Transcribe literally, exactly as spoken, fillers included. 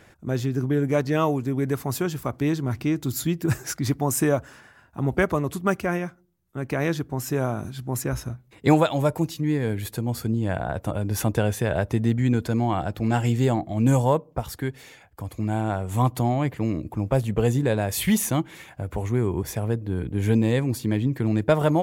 Mais j'ai dribblé le gardien ou dribblé le défenseur, j'ai frappé, j'ai marqué tout de suite. Parce que j'ai pensé à, à mon père pendant toute ma carrière. Ma carrière, j'ai pensé à, j'ai pensé à ça. Et on va, on va continuer justement, Sonny, à, à, de s'intéresser à tes débuts, notamment à, à ton arrivée en, en Europe, parce que quand on a vingt ans et que l'on, que l'on passe du Brésil à la Suisse hein, pour jouer au, au Servette de, de Genève, on s'imagine que l'on n'est pas vraiment